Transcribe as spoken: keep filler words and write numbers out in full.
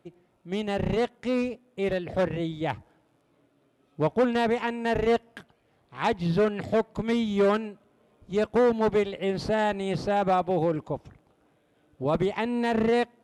من الرق إلى الحرية. وقلنا بأن الرق عجز حكمي يقوم بالإنسان سببه الكفر، وبأن الرق